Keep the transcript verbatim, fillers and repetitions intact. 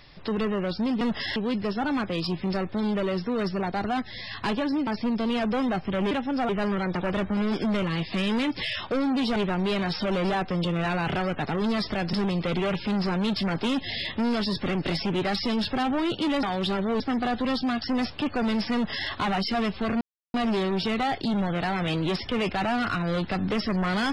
d'octubre de dos mil divuit des d'ara mateix i fins al punt de les dues de la tarda aquí als mitjans de sintonia d'Onda Cero micròfons a la del noranta-quatre punt u de la F M. Un dijous d'ambient assolellat en general arreu de Catalunya, estrats de l'interior fins a mig matí. No s'esperen precipitacions per avui i les nous avui temperatures màximes que comencen a baixar de forma lleugera i moderadament. I és que de cara al cap de setmana